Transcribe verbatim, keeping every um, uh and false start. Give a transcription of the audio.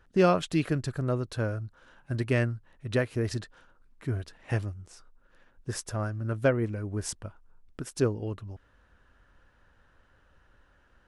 The Archdeacon took another turn, and again ejaculated, "Good heavens!" this time in a very low whisper, but still audible.